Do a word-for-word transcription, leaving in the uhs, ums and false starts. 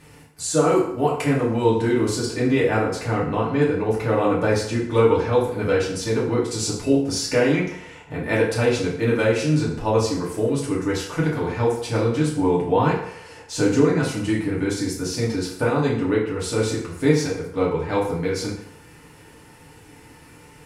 So, what can the world do to assist India out of its current nightmare? The North Carolina-based Duke Global Health Innovation Center works to support the scaling and adaptation of innovations and policy reforms to address critical health challenges worldwide. So joining us from Duke University is the center's founding director, associate professor of global health and medicine,